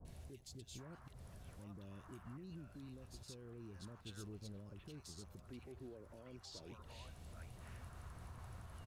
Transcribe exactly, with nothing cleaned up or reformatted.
it's disruptive. And uh, it needn't be necessarily as much as it is in a lot of cases. It's the people who are on site